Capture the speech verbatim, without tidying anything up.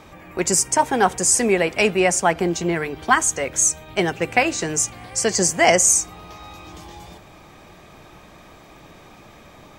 which is tough enough to simulate A B S-like engineering plastics in applications such as this,